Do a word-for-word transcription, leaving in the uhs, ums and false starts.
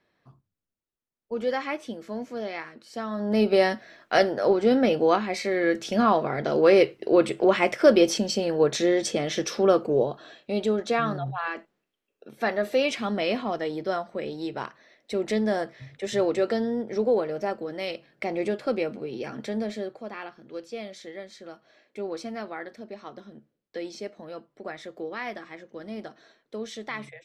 我觉得还挺丰富的呀，像那边，嗯，我觉得美国还是挺好玩儿的。我也，我觉我还特别庆幸我之前是出了国，因为就是这样的话，嗯反正非常美好的一段回忆吧。就真的就是我觉得跟如果我留在国内，感觉就特别不一样，真的是扩大了很多见识，认识了就我现在玩的特别好的很的一些朋友，不管是国外的还是国内的，都是大学